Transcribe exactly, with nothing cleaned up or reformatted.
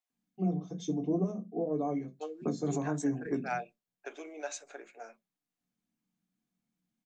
ما ما خدش بطوله واقعد عيط، طب بس انا مين فرحان احسن فيهم فريق في جدا. العالم؟ انت بتقول مين احسن فريق في العالم؟